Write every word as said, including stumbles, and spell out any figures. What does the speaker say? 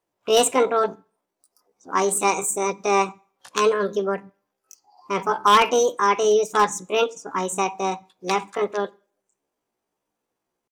paste control. So I set, set uh, N on keyboard. And for Alt, Alt is used for sprint. So I set uh, left control.